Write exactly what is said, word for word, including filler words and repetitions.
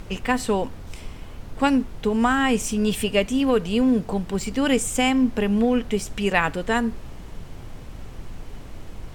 il caso quanto mai significativo di un compositore sempre molto ispirato, tanto